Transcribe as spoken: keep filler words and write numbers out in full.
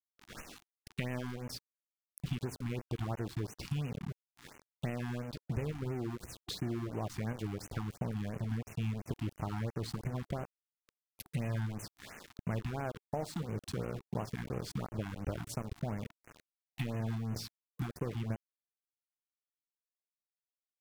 And he just made the Dodgers his team. And they moved to Los Angeles, California in nineteen fifty-five or something like that. And my dad also moved to Los Angeles, not then, but at some point. And that's where he met